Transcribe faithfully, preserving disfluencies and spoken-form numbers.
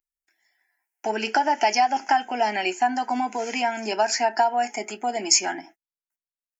Publicó detallados cálculos analizando cómo podrían llevarse a cabo este tipo de misiones.